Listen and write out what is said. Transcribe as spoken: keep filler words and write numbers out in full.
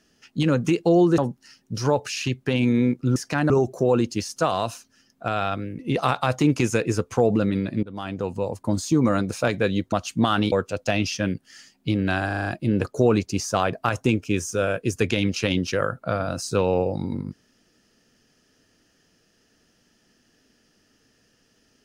you know, the, all the you know, drop shipping, this kind of low quality stuff, um, I, I think is a, is a problem in, in the mind of, of consumer. And the fact that you put much money or attention in uh, in the quality side, I think is uh, is the game changer. Uh, so. Um,